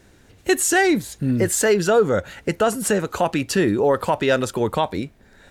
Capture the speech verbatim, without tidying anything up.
It saves. Mm. It saves over. It doesn't save a copy to or a copy underscore copy.